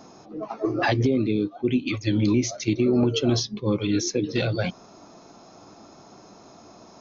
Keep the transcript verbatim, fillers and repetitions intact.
Hagendewe kuri ibyo Minisitiri w'Umuco na Siporo yasabye abahinzi